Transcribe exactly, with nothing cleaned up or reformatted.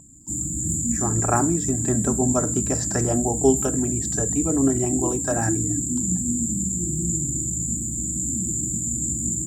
Joan Ramis intenta convertir aquesta llengua culta administrativa en una llengua literària.